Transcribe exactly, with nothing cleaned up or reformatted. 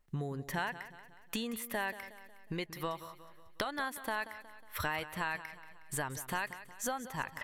Montag, Dienstag, Mittwoch, Donnerstag, Freitag, Samstag, Sonntag.